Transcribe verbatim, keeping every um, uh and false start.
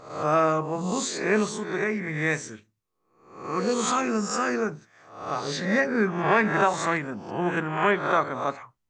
آه ببص لقينا الصوت ده جاي من ياسر، قلنا له سايلنت سايلنت عشان يعمل الموبايل بتاعه سايلنت، هو كان الموبايل بتاعه كان فاتحه.